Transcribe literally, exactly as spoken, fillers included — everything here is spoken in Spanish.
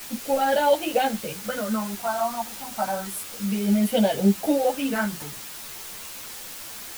un cuadrado gigante. Bueno, no, un cuadrado no, porque un cuadrado es bidimensional. Un cubo gigante.